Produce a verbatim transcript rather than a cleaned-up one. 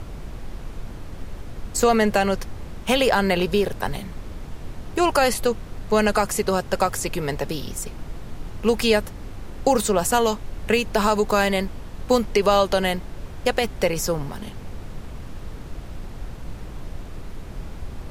Suomentanut Heli-Anneli Virtanen. Julkaistu vuonna kaksituhattakaksikymmentäviisi. Lukijat Ursula Salo, Riitta Havukainen, Puntti Valtonen ja Petteri Summanen.